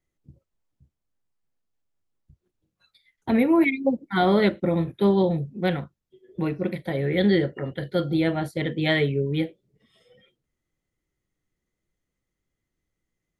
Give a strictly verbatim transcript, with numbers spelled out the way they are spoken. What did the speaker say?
A mí me hubiera gustado de pronto, bueno, voy porque está lloviendo y de pronto estos días va a ser día de lluvia.